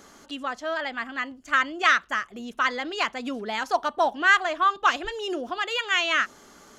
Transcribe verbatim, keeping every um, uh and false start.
กีวอเชอร์อะไรมาทั้งนั้นฉันอยากจะรีฟันและไม่อยากจะอยู่แล้วสกปรกมากเลยห้องปล่อยให้มันมีหนูเข้ามาได้ยังไงอะ